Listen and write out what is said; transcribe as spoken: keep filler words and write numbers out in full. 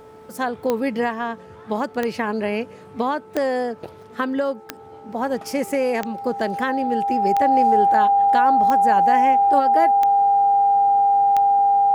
साल कोविड रहा, बहुत परेशान रहे, बहुत हम लोग बहुत अच्छे से, हमको तनख्वाह नहीं मिलती, वेतन नहीं मिलता, काम बहुत ज़्यादा है। तो अगर